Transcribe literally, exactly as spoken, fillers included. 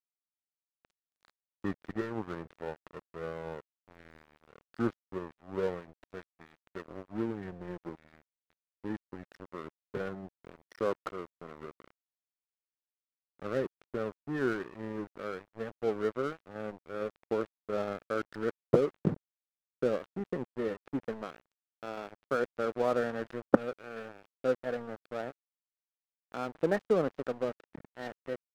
So today we're going to talk about a list of rowing techniques that will really enable you to safely traverse bends and sharp curves in a river. Alright, so here is our example river, and uh, of course uh, our drift boat. So a few things to keep in mind. Uh, first, our water and our drift boat are both heading this way. Um, so next we want to take a look at this